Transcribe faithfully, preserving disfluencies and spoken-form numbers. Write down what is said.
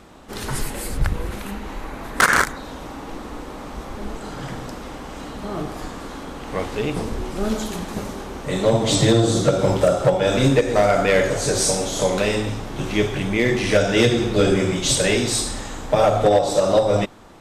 Pronto aí? Em nome de Deus, da comunidade Palmelim, declaro aberta a sessão solene do dia primeiro de janeiro de dois mil e vinte e três para a posta novamente